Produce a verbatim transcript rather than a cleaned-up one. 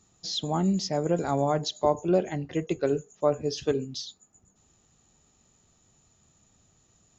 He has won several awards, popular and critical, for his films.